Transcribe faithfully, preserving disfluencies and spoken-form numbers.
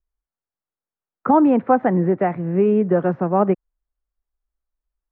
Combien de fois ça nous est arrivé de recevoir des